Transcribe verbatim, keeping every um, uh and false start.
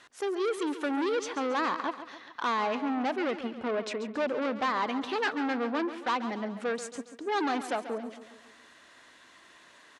So easy for me to laugh, I, who never repeat poetry, good or bad, and cannot remember one fragment of verse to thrill myself with.